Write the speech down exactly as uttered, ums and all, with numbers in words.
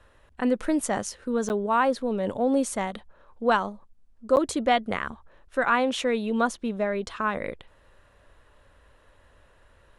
And the princess, who was a wise woman, only said, "Well, go to bed now, for I am sure you must be very tired."